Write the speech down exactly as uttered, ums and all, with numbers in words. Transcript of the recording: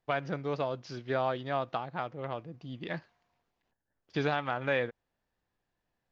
完成多少指标，一定要打卡多少的地点，其实还蛮累的。